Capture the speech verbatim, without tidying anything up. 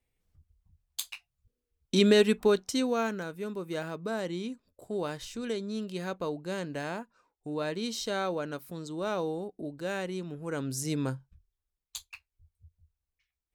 Imeripotiwa na vyombo vya habari kuwa shule nyingi hapa Uganda huwalisha wanafunzi wao ugali muhula mzima.